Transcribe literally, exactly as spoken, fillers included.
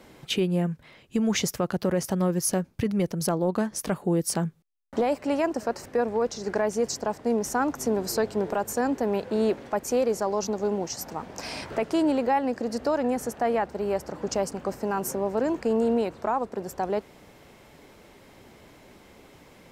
Имущество, которое становится предметом залога, страхуется. Для их клиентов это в первую очередь грозит штрафными санкциями, высокими процентами и потерей заложенного имущества. Такие нелегальные кредиторы не состоят в реестрах участников финансового рынка и не имеют права предоставлять